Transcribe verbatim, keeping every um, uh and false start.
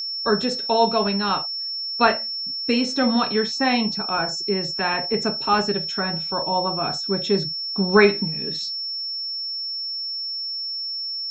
or just all going up. But based on what you're saying to us is that it's a positive trend for all of us, which is great news.